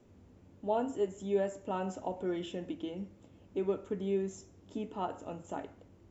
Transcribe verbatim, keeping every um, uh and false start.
once its U S plant's operation begin it would produce key parts on site